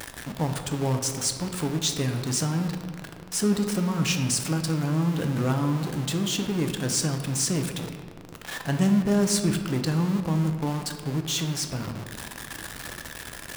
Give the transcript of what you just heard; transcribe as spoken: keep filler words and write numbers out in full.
Off towards the spot for which they are designed, so did the Martians flutter round and round until she believed herself in safety, and then bear swiftly down upon the port for which she was bound.